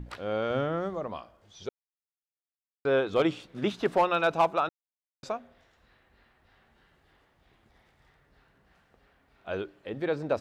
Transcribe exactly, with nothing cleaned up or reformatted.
Äh, warte mal. Soll ich Licht hier vorne an der Tafel an? Besser? Also entweder sind das